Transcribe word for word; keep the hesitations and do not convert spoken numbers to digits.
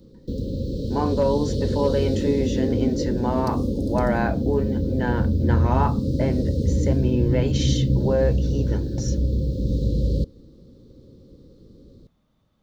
Mongols before the intrusion into Ma-Wara-un-Nahar and Semirechye were heathens.